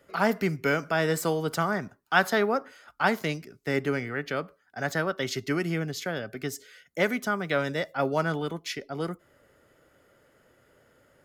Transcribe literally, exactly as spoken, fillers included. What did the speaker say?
I've been burnt by this all the time. I tell you what, I think they're doing a great job, and I tell you what, they should do it here in Australia because every time I go in there, I want a little chi- a little